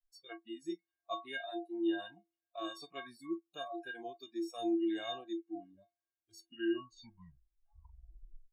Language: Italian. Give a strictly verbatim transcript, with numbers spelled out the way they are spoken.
Scrappisi a Pia Antignani ha sopravvissuto al terremoto di San Giuliano di Puglia. Esperienza